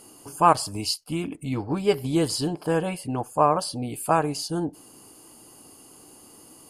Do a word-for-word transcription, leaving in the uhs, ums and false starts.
Lfaṛes di stil, yugi ad yazen tarrayt n ufares n Yifarisen d